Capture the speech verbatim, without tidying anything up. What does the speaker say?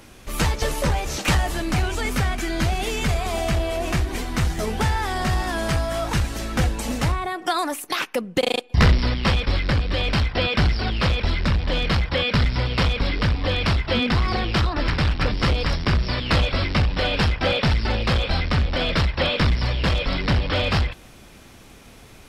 Smack a bit.